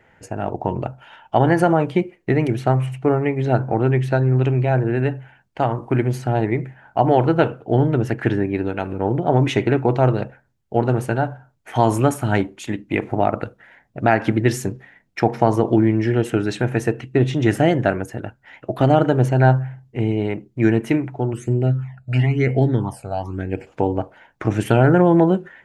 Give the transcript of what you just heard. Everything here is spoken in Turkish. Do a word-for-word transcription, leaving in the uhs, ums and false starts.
mesela o konuda. Ama ne zaman ki dediğin gibi Samsunspor örneği güzel. Orada da Yüksel Yıldırım geldi dedi. Tamam, kulübün sahibiyim. Ama orada da onun da mesela krize girdiği dönemler oldu. Ama bir şekilde kotardı. Orada mesela fazla sahipçilik bir yapı vardı. Belki bilirsin. Çok fazla oyuncuyla sözleşme feshettikleri için ceza yediler mesela. O kadar da mesela e, yönetim konusunda birey olmaması lazım bence futbolda. Profesyoneller olmalı.